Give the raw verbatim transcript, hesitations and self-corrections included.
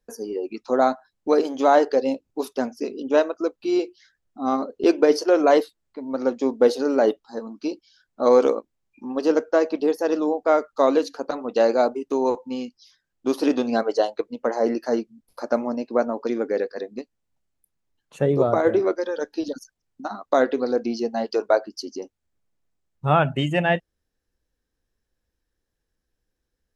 सही रहेगी। थोड़ा वो एंजॉय करें उस ढंग से। एंजॉय मतलब कि अ, एक बैचलर लाइफ, मतलब जो बैचलर लाइफ है उनकी। और मुझे लगता है कि ढेर सारे लोगों का कॉलेज खत्म हो जाएगा, अभी तो वो अपनी दूसरी दुनिया में जाएंगे, अपनी पढ़ाई लिखाई खत्म होने के बाद नौकरी वगैरह करेंगे। सही तो बात है। पार्टी वगैरह रखी जा सकती है ना, पार्टी मतलब डीजे नाइट और बाकी चीजें। हाँ, डीजे नाइट